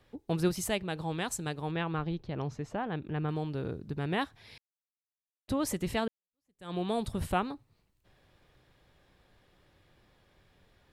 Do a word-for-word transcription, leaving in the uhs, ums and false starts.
On faisait aussi ça avec ma grand-mère. C'est ma grand-mère Marie qui a lancé ça, la, la maman de, de ma mère. C'était faire des... C'était un moment entre femmes.